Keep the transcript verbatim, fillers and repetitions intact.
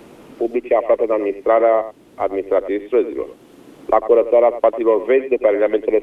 pubblici aflate în administrarea administrației străzilor. La curățarea spațiilor verzi de pe aliamentele